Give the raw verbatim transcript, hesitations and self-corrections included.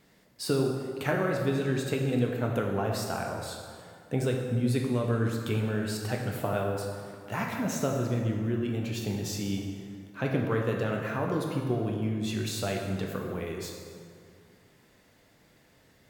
So categorize visitors taking into account their lifestyles. Things like music lovers, gamers, technophiles. That kind of stuff is going to be really interesting to see how you can break that down and how those people will use your site in different ways.